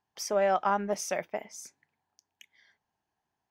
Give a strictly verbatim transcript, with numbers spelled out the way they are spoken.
soil on the surface.